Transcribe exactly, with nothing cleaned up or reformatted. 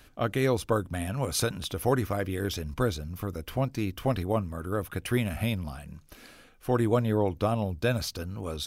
A Galesburg man was sentenced to forty-five years in prison for the twenty twenty-one murder of Katrina Hainline. forty-one-year-old Donald Denniston was